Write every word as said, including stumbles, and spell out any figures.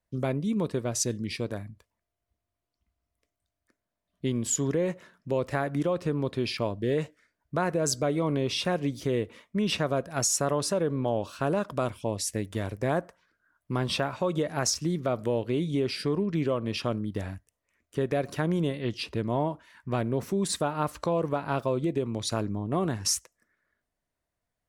بندی متوسل می شدند. این سوره با تعبیرات متشابه بعد از بیان شری که می شود از سراسر ما خلق برخاسته گردد، منشأهای اصلی و واقعی شروری را نشان می دهد که در کمین اجتماع و نفوس و افکار و عقاید مسلمانان است.